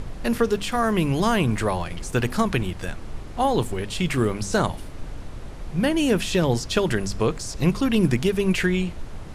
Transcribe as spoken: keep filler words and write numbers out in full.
and for the charming line drawings that accompanied them, all of which he drew himself. Many of Shell's children's books, including The Giving Tree,